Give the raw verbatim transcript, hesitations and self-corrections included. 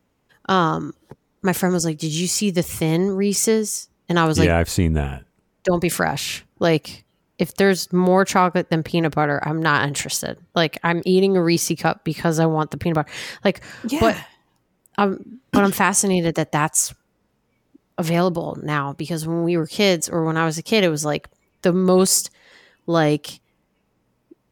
um, my friend was like, did you see the thin Reese's? And I was like, yeah, I've seen that. Don't be fresh. Like, if there's more chocolate than peanut butter, I'm not interested. Like, I'm eating a Reese cup because I want the peanut butter. Like, yeah. but, um, but I'm fascinated that that's available now, because when we were kids, or when I was a kid, it was like the most like